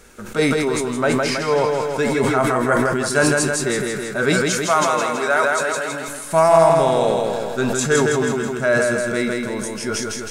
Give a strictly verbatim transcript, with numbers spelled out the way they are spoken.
The Beatles make sure that you have a representative of each family without taking far more than two hundred pairs of Beatles just